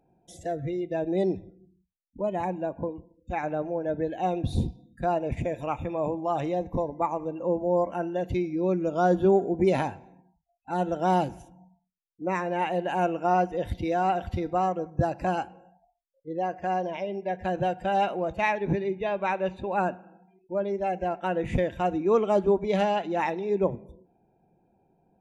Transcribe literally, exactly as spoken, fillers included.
نستفيد منه. ولعلكم تعلمون بالأمس كان الشيخ رحمه الله يذكر بعض الأمور التي يلغز بها. الغاز، معنى الألغاز اختيار اختبار الذكاء. إذا كان عندك ذكاء وتعرف الإجابة على السؤال، ولذا قال الشيخ هذه يلغز بها يعني لغز.